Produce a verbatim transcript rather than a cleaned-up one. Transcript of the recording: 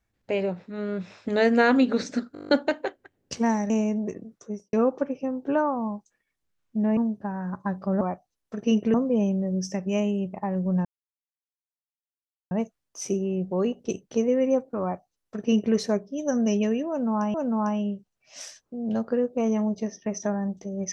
pero mm, no es nada a mi gusto. Claro, eh, de- pues yo, por ejemplo, no he ido nunca a Colombia, porque en Colombia y me gustaría ir alguna vez. Si voy, ¿qué, qué debería probar? Porque incluso aquí donde yo vivo no hay, no hay, no creo que haya muchos restaurantes